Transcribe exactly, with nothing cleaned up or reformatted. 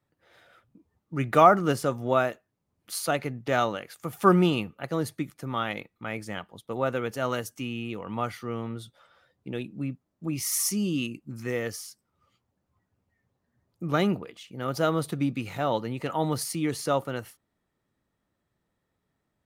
regardless of what psychedelics, for, for me, I can only speak to my my examples, but whether it's L S D or mushrooms, you know, we we see this language, you know, it's almost to be beheld, and you can almost see yourself in a